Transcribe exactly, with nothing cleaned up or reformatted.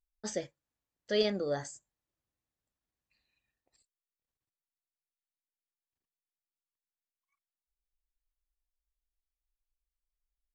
No sé, estoy en dudas.